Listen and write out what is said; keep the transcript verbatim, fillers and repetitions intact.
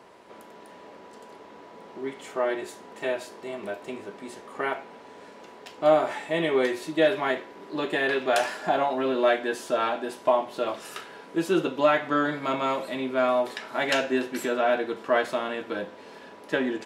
retry this test. Damn, that thing is a piece of crap. Uh, anyways, you guys might look at it, but I don't really like this uh, this pump. So this is the Blackburn Mammoth Any Valve. I got this because I had a good price on it, but tell you the